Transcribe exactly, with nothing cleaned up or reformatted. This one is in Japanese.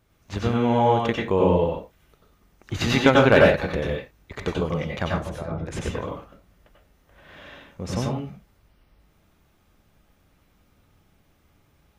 自分も結構いちじかんくらいかけて行くところにキャンパスがあるんですけど、その